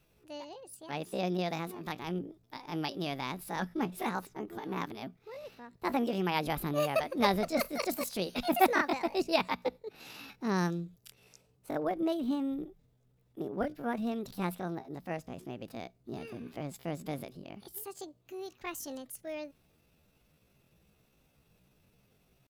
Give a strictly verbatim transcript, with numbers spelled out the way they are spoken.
This, yes. Right there near that. In fact, I'm I'm right near that, so myself on Clinton Avenue. Wonderful. Not that I'm giving my address on the air, but no, it's just it's just a street. It's a small village. Yeah. Um, so what made him? I mean, what brought him to Catskill in the, in the first place? Maybe to you know to, for his first visit here. It's such a good question. It's where